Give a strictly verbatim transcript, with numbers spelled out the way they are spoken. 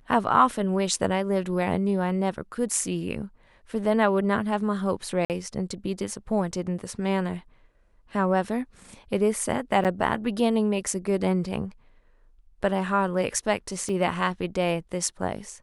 I've often wished that I lived where I knew I never could see you, for then I would not have my hopes raised and to be disappointed in this manner. However, it is said that a bad beginning makes a good ending, but I hardly expect to see that happy day at this place.